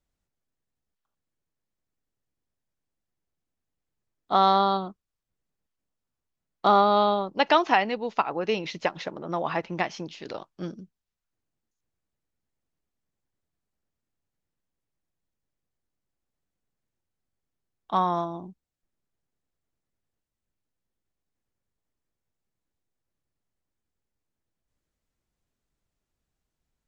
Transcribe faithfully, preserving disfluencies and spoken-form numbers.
啊啊，那刚才那部法国电影是讲什么的呢？我还挺感兴趣的。嗯哦